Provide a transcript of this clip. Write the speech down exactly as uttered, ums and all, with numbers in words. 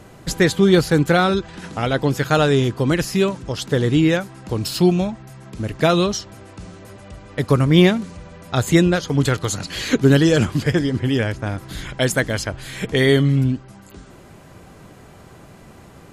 Este estudio central a la concejala de Comercio, Hostelería, Consumo, Mercados, Economía, Hacienda, son muchas cosas. Doña Lidia López, bienvenida a esta, a esta casa. Eh,